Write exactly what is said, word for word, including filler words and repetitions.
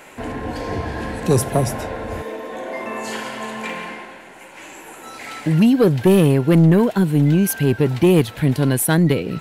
Das passt. We were there when no other newspaper dared print on a Sunday.